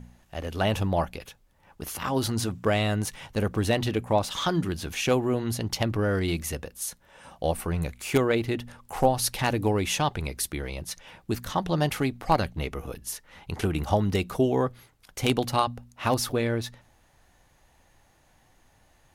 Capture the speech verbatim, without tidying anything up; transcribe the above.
at Atlanta Market, with thousands of brands that are presented across hundreds of showrooms and temporary exhibits, offering a curated, cross-category shopping experience with complementary product neighborhoods, including home decor, tabletop, housewares,